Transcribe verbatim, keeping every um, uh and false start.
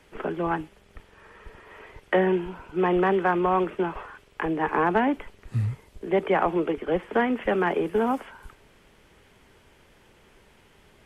verloren. Ähm, mein Mann war morgens noch an der Arbeit. Mhm. Wird ja auch ein Begriff sein, Firma Edelhoff.